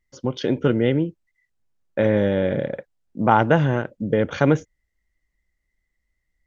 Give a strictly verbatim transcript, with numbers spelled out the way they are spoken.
ماتش انتر ميامي. آه بعدها ب- بخمس